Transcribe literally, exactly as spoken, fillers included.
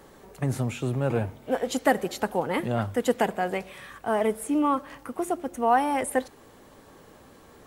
In sem še zmeraj. Četrtič, tako, ne? Ja. To je četrta zdaj. Recimo, kako so pa tvoje srčne...